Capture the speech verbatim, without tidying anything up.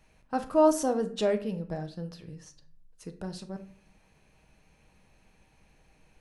Of course I was joking about interest, said Butterworth.